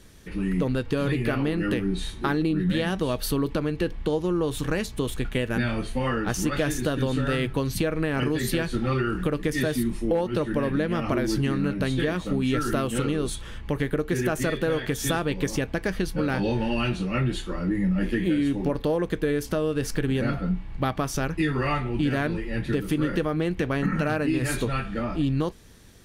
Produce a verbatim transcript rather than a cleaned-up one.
donde teóricamente han limpiado absolutamente todos los restos que quedan. Así que hasta donde concierne a Rusia, creo que este es otro problema para el señor Netanyahu y Estados Unidos, porque creo que está certero que sabe que si ataca a Hezbollah, y por todo lo que te he estado describiendo, va a pasar, Irán definitivamente va a entrar en esto, y no